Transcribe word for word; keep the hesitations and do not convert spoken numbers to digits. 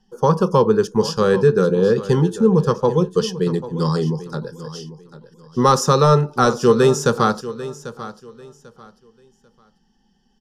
فات قابلش مشاهده داره که میتونه متفاوت باشه بین گونه‌های مختلفش. مثلا از جمله این صفت